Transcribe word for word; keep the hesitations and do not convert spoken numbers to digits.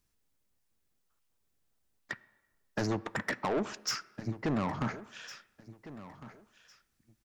Also gekauft, genau.